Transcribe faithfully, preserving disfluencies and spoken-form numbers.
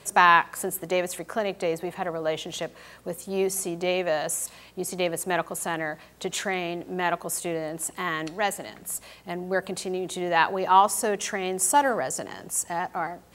Back since the Davis Free Clinic days, we've had a relationship with U C Davis, U C Davis Medical Center, to train medical students and residents, and we're continuing to do that. We also train Sutter residents at our